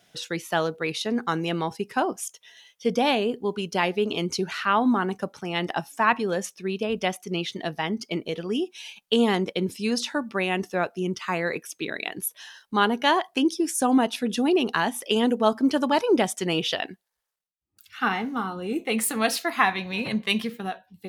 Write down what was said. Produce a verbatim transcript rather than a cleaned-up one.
anniversary celebration on the Amalfi Coast. Today, we'll be diving into how Monica planned a fabulous three-day destination event in Italy and infused her brand throughout the entire experience. Monica, thank you so much for joining us, and welcome to the wedding destination. Hi, Molly. Thanks so much for having me, and thank you for that